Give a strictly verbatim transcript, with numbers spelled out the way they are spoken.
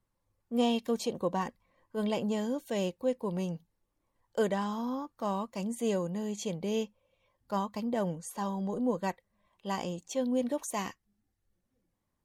Nghe câu chuyện của bạn, Hương lại nhớ về quê của mình. Ở đó có cánh diều nơi triển đê, có cánh đồng sau mỗi mùa gặt, lại trơ nguyên gốc dạ.